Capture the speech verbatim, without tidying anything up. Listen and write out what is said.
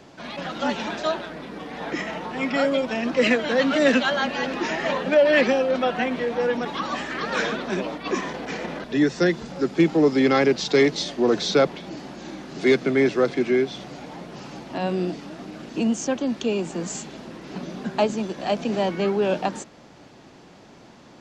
Thank you, thank you, thank you. Very, very much, thank you very much. Do you think the people of the United States will accept Vietnamese refugees? Um, in certain cases, I think I think that they will accept.